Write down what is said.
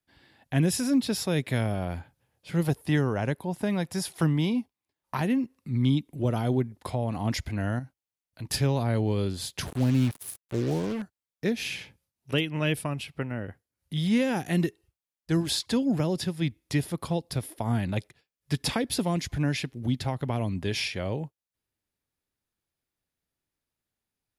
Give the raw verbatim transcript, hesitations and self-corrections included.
And this isn't just like a sort of a theoretical thing. Like this, for me, I didn't meet what I would call an entrepreneur until I was twenty-four-ish. Late in life entrepreneur. Yeah, and they were still relatively difficult to find. Like the types of entrepreneurship we talk about on this show,